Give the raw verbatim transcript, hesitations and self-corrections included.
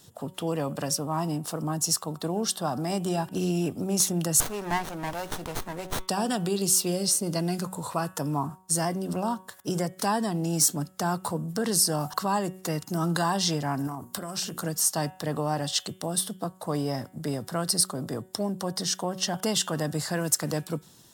kulture, obrazovanja, informacijskog društva, medija i mislim da svi možemo reći da smo već tada bili svjesni da nekako hvatamo zadnji vlak i da tada nismo tako brzo, kvalitetno, angažirano prošli kroz taj pregovarački postupak koji je bio proces, koji je bio pun poteškoća. Teško da bi Hrvatska, da je